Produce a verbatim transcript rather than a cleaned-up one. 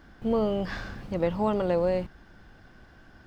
มึงอย่าไปโทษมันเลยเว้ย